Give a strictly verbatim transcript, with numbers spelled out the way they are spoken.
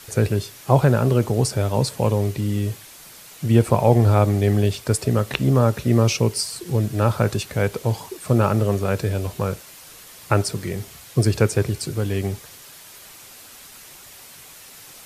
Tatsächlich. Auch eine andere große Herausforderung, die wir vor Augen haben, nämlich das Thema Klima, Klimaschutz und Nachhaltigkeit auch von der anderen Seite her nochmal anzugehen und sich tatsächlich zu überlegen,